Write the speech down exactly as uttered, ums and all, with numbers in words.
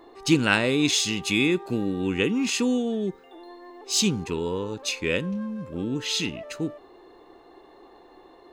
近来始觉古人书，信着全无是处。